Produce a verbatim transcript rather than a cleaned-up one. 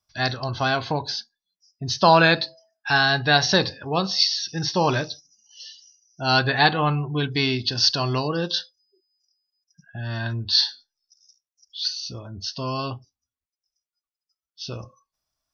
add on Firefox, install it, and that's it. Once you install it, uh, the add-on will be just downloaded, and so install. So